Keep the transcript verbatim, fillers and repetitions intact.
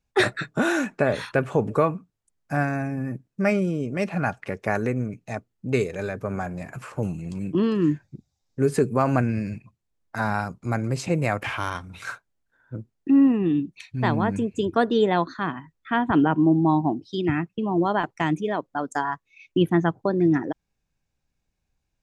แต่แต่ผมก็อ่าไม่ไม่ถนัดกับการเล่นแอปเดตอะไรประมาณเนี้ยผมอืมรู้สึกว่ามันอ่ามันไม่ใช่แนวทาง อืม อืแต่ว่าจริงมๆก็ดีแล้วค่ะถ้าสำหรับมุมมองของพี่นะพี่มองว่าแบบการที่เราเราจะมีแฟนสักคนหนึ่งอ่ะ